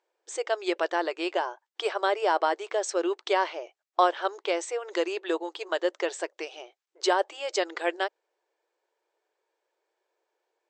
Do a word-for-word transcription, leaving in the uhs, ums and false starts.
से कम ये पता लगेगा कि हमारी आबादी का स्वरूप क्या है और हम कैसे उन गरीब लोगों की मदद कर सकते हैं। जातीय जनगणना